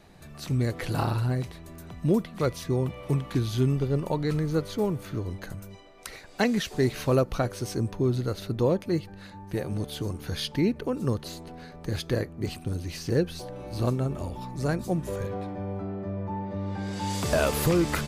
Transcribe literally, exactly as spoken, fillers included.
zu mehr Klarheit, Motivation und gesünderen Organisationen führen kann. Ein Gespräch voller Praxisimpulse, das verdeutlicht, wer Emotionen versteht und nutzt, der stärkt nicht nur sich selbst, sondern auch sein Umfeld. Erfolg